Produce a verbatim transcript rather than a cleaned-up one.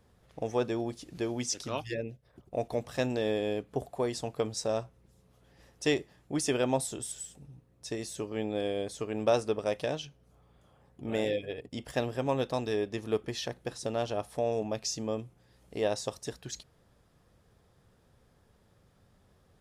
On voit de où, de où est-ce qu'ils D'accord? viennent. On comprenne euh, pourquoi ils sont comme ça. Tu sais, oui, c'est vraiment su- su- tu sais, sur une, euh, sur une base de braquage, Ouais. mais euh, ils prennent vraiment le temps de développer chaque personnage à fond au maximum et à sortir tout ce qui...